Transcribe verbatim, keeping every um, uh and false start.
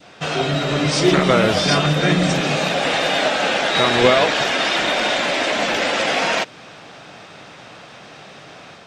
Chavez done well.